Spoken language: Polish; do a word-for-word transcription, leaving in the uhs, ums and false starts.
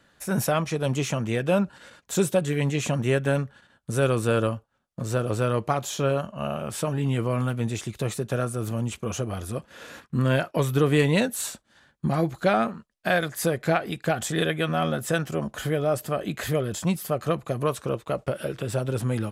ten sam siedemdziesiąt jeden trzysta dziewięćdziesiąt jeden zero zero zero zero. Patrzę, są linie wolne, więc jeśli ktoś chce teraz zadzwonić, proszę bardzo. Ozdrowieniec, małpka, R C K I K, czyli Regionalne Centrum Krwiodawstwa i Krwiolecznictwa kropka wroc kropka p l. To jest adres mailowy.